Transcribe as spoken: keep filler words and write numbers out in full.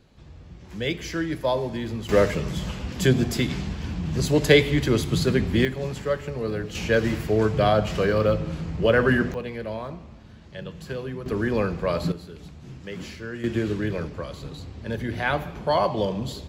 Make sure you follow these instructions to the T. This will take you to a specific vehicle instruction, whether it's Chevy, Ford, Dodge, Toyota, whatever you're putting it on, and it'll tell you what the relearn process is. Make sure you do the relearn process. And if you have problems